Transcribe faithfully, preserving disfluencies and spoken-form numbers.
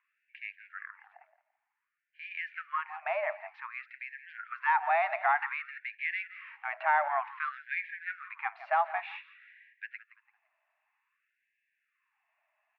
He is the one who made everything, so he is to be there. It was that way in the Garden of Eden in the beginning. The entire world fell away from him and became selfish. But the